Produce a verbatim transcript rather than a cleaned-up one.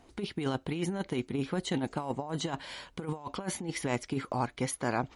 bila priznata i prihvaćena kao vođa prvoklasnih svetskih orkestara.